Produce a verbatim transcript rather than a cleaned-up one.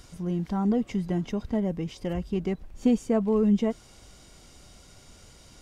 İmtahanda üç yüzdən çox tələbə iştirak edib. Sessiya boyunca